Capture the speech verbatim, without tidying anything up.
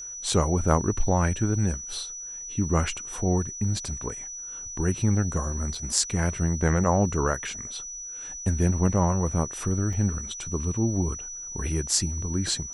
So, without reply to the nymphs, he rushed forward instantly, breaking their garlands and scattering them in all directions, and then went on without further hindrance to the little wood where he had seen Bellissima.